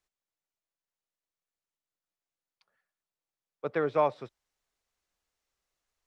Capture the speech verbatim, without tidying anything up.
But there was also